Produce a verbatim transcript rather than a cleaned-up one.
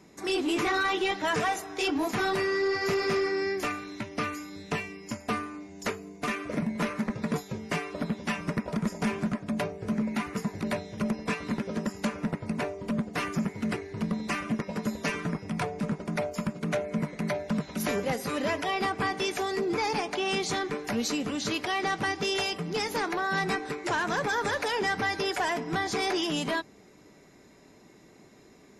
विनायक हस्तिमुखम् सुर गणपति सुंदर केशम ऋषि ऋषि गणपति यज्ञ समानम भव भव गणपति पद्म शरीरम